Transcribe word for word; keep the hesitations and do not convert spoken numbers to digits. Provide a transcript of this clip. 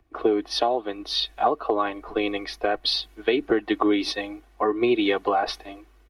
include solvents, alkaline cleaning steps, vapor degreasing, or media blasting.